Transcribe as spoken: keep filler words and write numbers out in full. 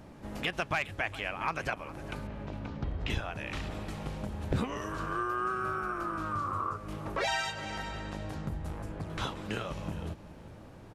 Get the bike back here on the double. Got it. Oh no.